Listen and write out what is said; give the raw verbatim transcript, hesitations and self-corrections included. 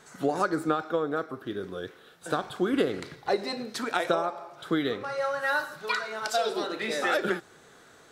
Vlog is not going up repeatedly. Stop tweeting. I didn't tweet. Stop I, oh, tweeting. Who am I yelling out? Who am I yelling out? That was one of the kids.